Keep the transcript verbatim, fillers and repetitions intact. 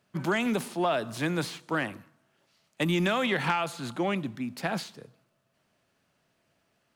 bring the floods in the spring, and you know your house is going to be tested.